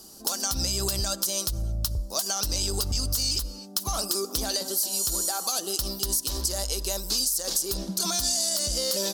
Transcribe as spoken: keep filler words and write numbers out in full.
Gonna make you with nothing. Gonna make you with beauty. Come on, girl, me I let you see you put that ball in this skin. Yeah, it can be sexy. Come on.